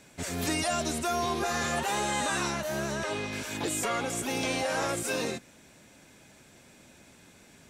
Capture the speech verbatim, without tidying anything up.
The others don't matter. It's honestly us.